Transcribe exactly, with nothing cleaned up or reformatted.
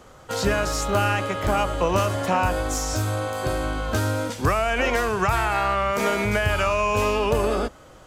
Just like a couple of tots running around the meadow.